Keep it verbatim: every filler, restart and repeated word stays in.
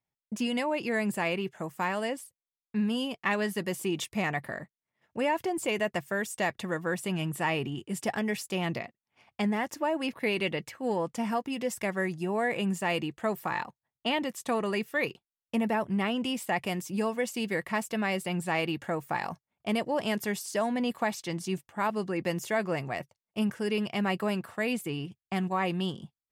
Do you know what your anxiety profile is? Me, I was a besieged panicker. We often say that the first step to reversing anxiety is to understand it. And that's why we've created a tool to help you discover your anxiety profile. And it's totally free. In about ninety seconds, you'll receive your customized anxiety profile, and it will answer so many questions you've probably been struggling with, including, am I going crazy, and why me?